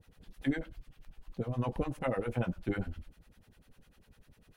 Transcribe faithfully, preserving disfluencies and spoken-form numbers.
Du, det var nok en fæle femti.